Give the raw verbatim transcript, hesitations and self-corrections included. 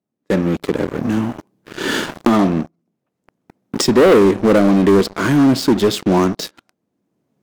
than we could ever know. Um, today, what I want to do is I honestly just want